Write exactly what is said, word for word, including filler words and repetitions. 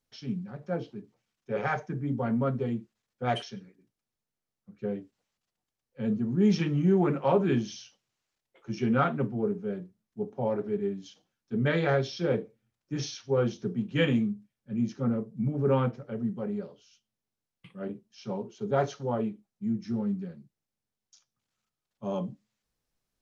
vaccine, not tested. They have to be by Monday vaccinated, okay? And the reason you and others, because you're not in the Board of Ed, were part of it is the mayor has said this was the beginning and he's going to move it on to everybody else, right? So, so that's why you joined in. Um,